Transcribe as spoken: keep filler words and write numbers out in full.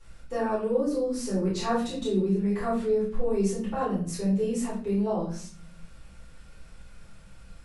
There are laws also which have to do with the recovery of poise and balance when these have been lost.